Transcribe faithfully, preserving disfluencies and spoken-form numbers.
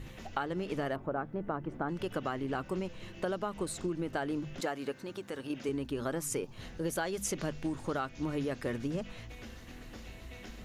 आलमी इदारा खुराक ने पाकिस्तान के कबाली इलाकों में तलबा को स्कूल में तालीम जारी रखने की तरगीब देने की गरज से ग़िज़ाइयत से भरपूर खुराक मुहैया कर दी है।